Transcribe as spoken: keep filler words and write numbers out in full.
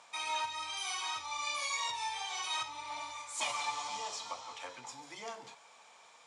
Yes, but what happens in the end?